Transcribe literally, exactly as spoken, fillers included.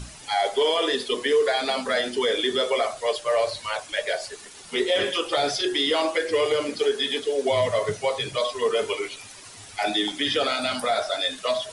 Our goal is to build Anambra into a livable and prosperous smart megacity. We aim to transit beyond petroleum into the digital world of the fourth industrial revolution and envision Anambra as an industrial